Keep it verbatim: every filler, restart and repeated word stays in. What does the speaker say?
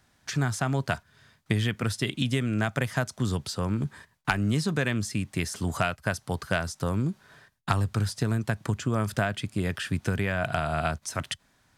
samota. Vieš, že proste idem na prechádzku s obsom a nezoberem si tie slúchátka s podcastom, ale proste len tak počúvam vtáčiky, jak švitoria a cvrčky.